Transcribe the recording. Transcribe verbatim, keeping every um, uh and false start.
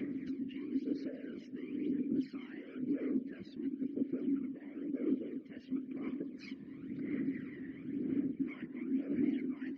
Jesus as the Messiah in the Old Testament, the fulfillment of all of those Old Testament prophets. Like on the other hand, I